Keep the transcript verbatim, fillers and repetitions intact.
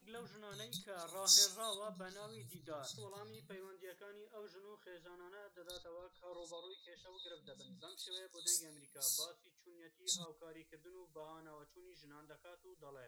لەو ژنانەی کە ڕاهێنراوە بە ناوی دیدار وەڵامی پەیوەندیەکانی ئەو ژن و خێزانانە دەداتەوە کە ڕووبەڕووی کێشە و گرفت دەبن. بەم شێوەیە بۆ دەنگی ئەمریکا باسی چوونەتی هاوکاریکردن و بەهانەوەچوونی ژنان دەکات و دەڵێت